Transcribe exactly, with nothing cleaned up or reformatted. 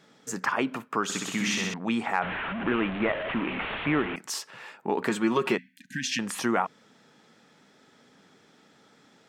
It's a type of persecution we have really yet to experience. Well, because we look at Christians throughout